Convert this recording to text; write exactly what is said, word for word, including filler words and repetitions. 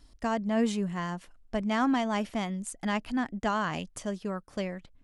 God knows you have, but now my life ends, and I cannot die till you are cleared.